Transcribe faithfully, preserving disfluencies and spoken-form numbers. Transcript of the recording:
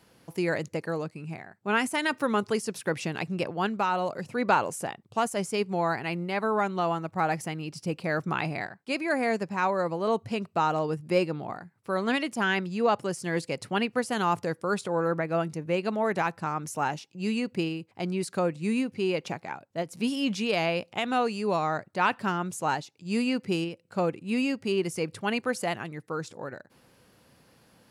healthier and thicker looking hair. When I sign up for monthly subscription, I can get one bottle or three bottles sent. Plus, I save more and I never run low on the products I need to take care of my hair. Give your hair the power of a little pink bottle with Vegamour. For a limited time, U Up listeners get twenty percent off their first order by going to vegamour.com slash UUP and use code U U P at checkout. That's V-E-G-A-M-O-U-R dot com slash UUP, code U U P to save twenty percent on your first order.